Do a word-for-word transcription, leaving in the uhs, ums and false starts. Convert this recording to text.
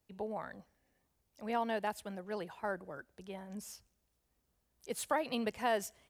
born. And we all know that's when the really hard work begins. It's frightening because